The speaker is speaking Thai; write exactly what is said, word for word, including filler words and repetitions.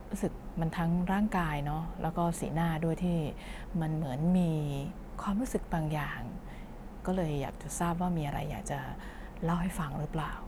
รู้สึกมันทั้งร่างกายเนาะแล้วก็สีหน้าด้วยที่มันเหมือนมีความรู้สึกบางอย่างก็เลยอยากจะทราบว่ามีอะไรอยากจะเล่าให้ฟังหรือเปล่า